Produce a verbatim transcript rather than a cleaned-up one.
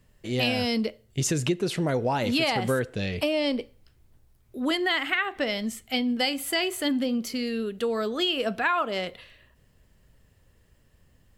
Yeah. And he says, get this for my wife. Yes, it's her birthday. And when that happens and they say something to Doralee about it,